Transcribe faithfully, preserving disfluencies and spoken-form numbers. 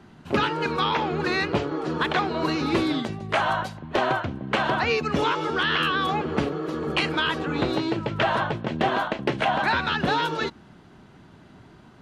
Sunday morning, I don't want to eat. I even walk around in my dreams.